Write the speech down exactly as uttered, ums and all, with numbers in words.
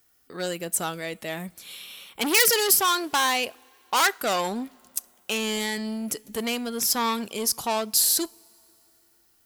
Really good song right there. And here's a new song by Arco, and the name of the song is called Super